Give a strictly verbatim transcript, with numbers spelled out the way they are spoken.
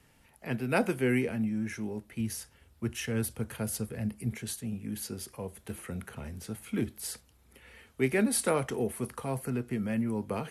And another very unusual piece which shows percussive and interesting uses of different kinds of flutes. We're going to start off with Carl Philipp Emanuel Bach